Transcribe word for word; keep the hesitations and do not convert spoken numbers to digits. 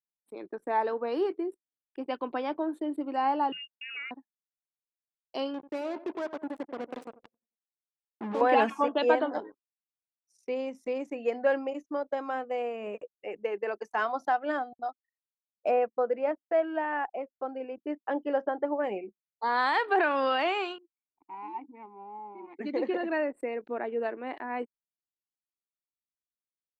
paciente. O sea, la uveitis, que se acompaña con sensibilidad de la luz, ¿en qué tipo de paciente se puede presentar? ¿Con qué Bueno, con qué siguiendo patología? sí, sí, siguiendo el mismo tema de de de de lo que estábamos hablando, eh, ¿podría ser la espondilitis anquilosante juvenil? Ay, pero bueno. Ay, mi amor. Yo te quiero agradecer por ayudarme a